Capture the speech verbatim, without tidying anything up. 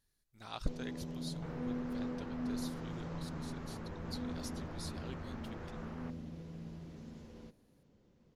Nach der Explosion wurden weitere Testflüge ausgesetzt, um zuerst die bisherigen entwickeln.